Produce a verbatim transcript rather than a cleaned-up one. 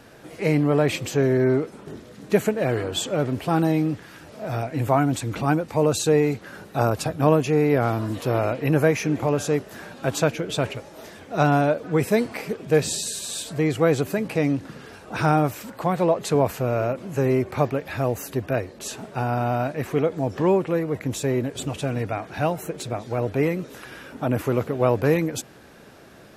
In relation to different areas, urban planning, uh, environment and climate policy, uh, technology and uh, innovation policy, et cetera, et cetera. Uh, we think this, these ways of thinking have quite a lot to offer the public health debate. Uh, if we look more broadly, we can see it's not only about health, it's about well-being. And if we look at well-being, it's